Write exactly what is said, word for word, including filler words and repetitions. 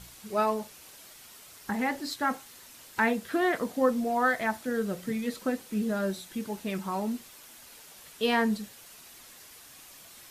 well, I had to stop. I couldn't record more after the previous clip because people came home. And